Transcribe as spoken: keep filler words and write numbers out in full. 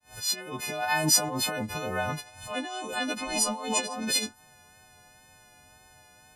And someone's trying to put around. I know, and the police are just